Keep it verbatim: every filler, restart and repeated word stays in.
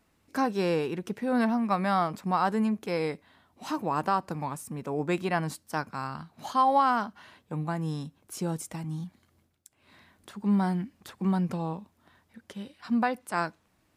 하게 이렇게 표현을 한 거면 정말 아드님께 확 와닿았던 것 같습니다. 오백이라는 숫자가 화와 연관이 지어지다니. 조금만 조금만 더 이렇게 한 발짝